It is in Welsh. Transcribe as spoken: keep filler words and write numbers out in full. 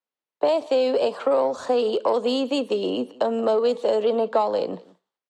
Beth yw eich rôl chi o ddydd i ddydd ym mywyd yr unigolyn?